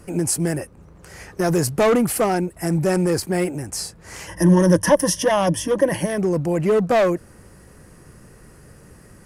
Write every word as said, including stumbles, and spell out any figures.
Maintenance minute. Now there's boating fun and then there's maintenance. And one of the toughest jobs you're going to handle aboard your boat